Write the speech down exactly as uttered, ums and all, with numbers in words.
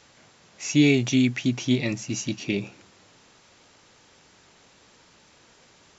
C A G P T and C C K